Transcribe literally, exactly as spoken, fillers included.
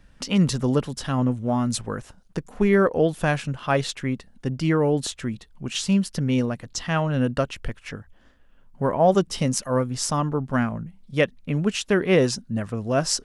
Into the little town of Wandsworth, the queer, old-fashioned high street, the dear old street, which seems to me like a town in a Dutch picture, where all the tints are of a somber brown, yet in which there is, nevertheless,